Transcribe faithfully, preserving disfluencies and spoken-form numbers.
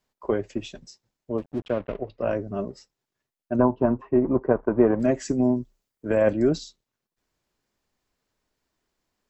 coefficients, which are the orthogonals. And then we can take, look at the very maximum values